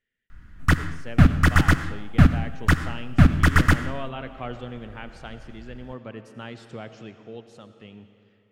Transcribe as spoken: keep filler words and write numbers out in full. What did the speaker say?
seventy-five, so you get the actual signed C D. And I know a lot of cars don't even have signed C Ds anymore, but it's nice to actually hold something